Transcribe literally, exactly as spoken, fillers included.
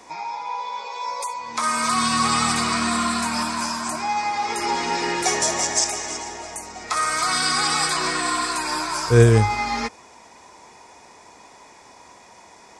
Ey.